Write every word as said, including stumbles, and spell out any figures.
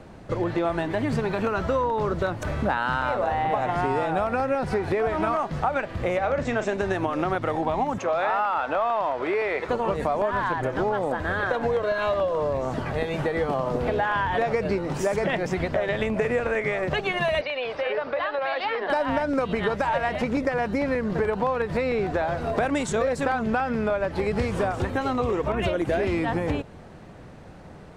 Últimamente, ayer se me cayó la torta. Nah, bueno. No, no, no, se lleve, no, no, no. no. A ver, eh, a ver si nos entendemos, no me preocupa mucho, ¿eh? Ah, no, viejo, por bien. favor, claro, no se preocupe. No pasa nada. Está muy ordenado en el interior. Claro. La gallina, la gallina, sí que está. En el interior de qué. ¿Qué quiere la gallinita? Están peleando la gallinita. Están dando picotada, la chiquita la tienen, pero pobrecita. Permiso. Le están dando a la chiquitita. Le están dando duro, permiso, Galita. Sí, sí.